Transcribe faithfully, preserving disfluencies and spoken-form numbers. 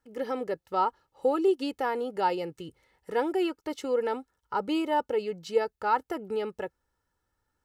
गृहं गत्वा होली गीतानि गायन्ति, रङ्गयुक्तचूर्णम्, अबीर प्रयुज्य कार्तज्ञ्यं प्रक्